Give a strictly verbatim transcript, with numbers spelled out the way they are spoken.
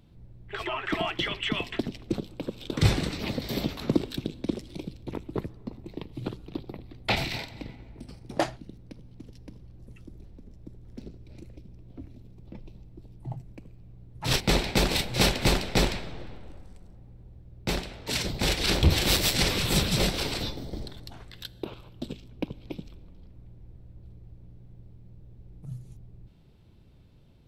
Come on, come on, chop chop.